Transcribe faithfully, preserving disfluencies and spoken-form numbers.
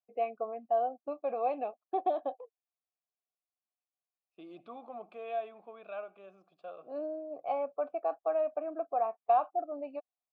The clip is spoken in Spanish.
te han comentado, súper bueno. Sí, ¿y tú como qué hay un hobby raro que hayas escuchado? Mm, eh, por si acá, por por ejemplo, por acá, por donde yo